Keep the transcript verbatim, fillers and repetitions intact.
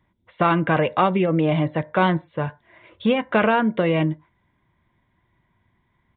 sankari aviomiehensä kanssa hiekkarantojen